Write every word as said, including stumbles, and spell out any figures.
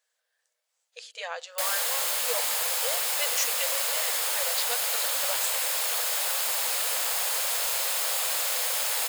İhtiyacı var mı, yok mu ve düşüncelerini paylaşmak özgür bahsediyor.